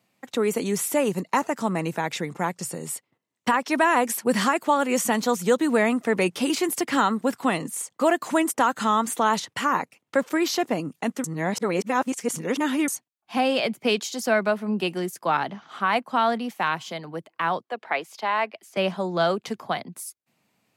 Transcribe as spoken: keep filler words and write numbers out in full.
Factories that use safe and ethical manufacturing practices. Pack your bags with high-quality essentials you'll be wearing for vacations to come with Quince. Go to quince.com slash pack for free shipping and through nursery values. Hey, it's Paige DeSorbo from Giggly Squad. High quality fashion without the price tag. Say hello to Quince.